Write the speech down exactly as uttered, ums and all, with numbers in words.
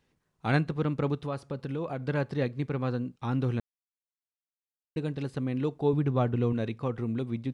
అనంతపురం ప్రభుత్వ ఆసుపత్రిలో అర్ధరాత్రి అగ్ని ప్రమాదం ఆందోళన. ఏడు గంటల సమయంలో కోవిడ్ వార్డులో ఉన్న రికార్డ్ రూమ్లో విద్యుత్